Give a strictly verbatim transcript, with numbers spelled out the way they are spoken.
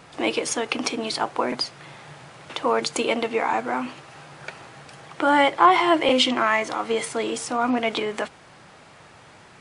Make it so it continues upwards towards the end of your eyebrow. But I have Asian eyes, obviously, so I'm going to do the